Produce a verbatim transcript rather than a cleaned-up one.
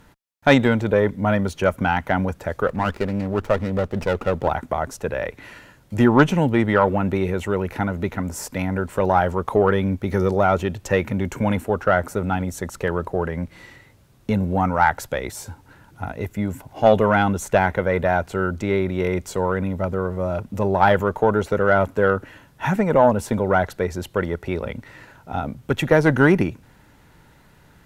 How you doing today? My name is Jeff Mack. I'm with TechRep Marketing, and we're talking about the Joco Black Box today. The original B B R one B has really kind of become the standard for live recording because it allows you to take and do twenty-four tracks of ninety-six K recording in one rack space. Uh, if you've hauled around a stack of A D A Ts or D eighty-eights or any of other of uh, the live recorders that are out there, having it all in a single rack space is pretty appealing. Um, but you guys are greedy.